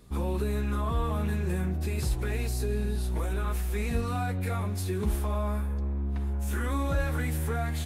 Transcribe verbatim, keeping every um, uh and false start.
Holding on in empty spaces when I feel like I'm too far. Through every fraction